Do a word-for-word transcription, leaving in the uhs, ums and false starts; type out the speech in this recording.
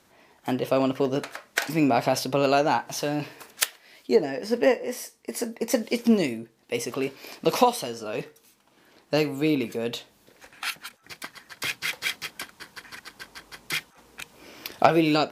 and if I want to pull the thing back, I have to pull it like that. So, you know, it's a bit, it's, it's a, it's a, it's new, basically. The crosshairs, though, they're really good. I really like